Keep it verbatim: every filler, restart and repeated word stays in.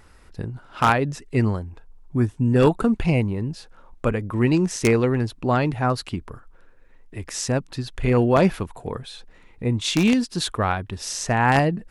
hides inland, with no companions but a grinning sailor and his blind housekeeper, except his pale wife, of course, and she is described as sad,